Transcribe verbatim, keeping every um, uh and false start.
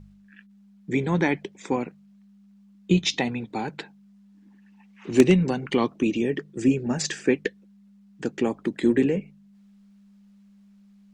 We know that for each timing path, within one clock period, we must fit the clock to Q delay